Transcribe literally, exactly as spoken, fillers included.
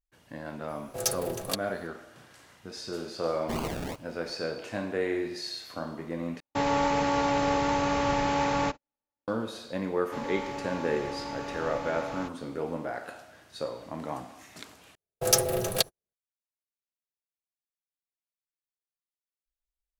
And um, so I'm out of here. This is, um, as I said, ten days from beginning to anywhere from eight to ten days. I tear out bathrooms and build them back. So I'm gone.